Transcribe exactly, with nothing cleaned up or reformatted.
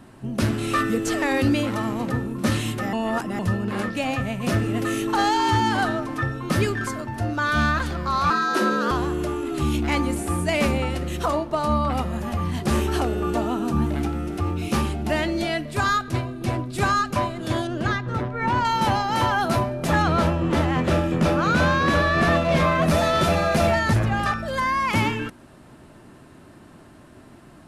You turn me on and on again. Oh, you took my heart and you said, oh boy, oh boy. Then you dropped me, you dropped me like a broke toy. Oh yes, I got your play.